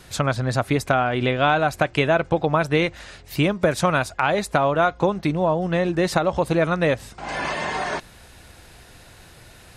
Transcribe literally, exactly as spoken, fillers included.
personas en esa fiesta ilegal hasta quedar poco más de cien personas. A esta hora continúa aún el desalojo. Celia Hernández.